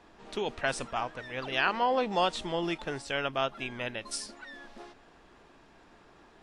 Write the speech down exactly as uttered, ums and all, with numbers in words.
too oppressed about them, really. I'm only much more concerned about the minutes.